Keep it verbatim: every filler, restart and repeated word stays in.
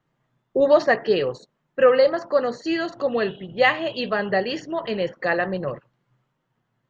Hubo saqueos, problemas conocidos como el pillaje y vandalismo en escala menor.